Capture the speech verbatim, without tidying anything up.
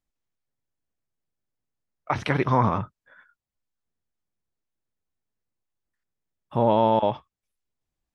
あ、sekali. Oh, oh.